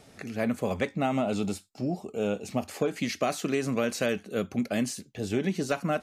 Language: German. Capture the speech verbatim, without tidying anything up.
Kleine Vorwegnahme, also das Buch, äh, es macht voll viel Spaß zu lesen, weil es halt äh, Punkt eins persönliche Sachen hat.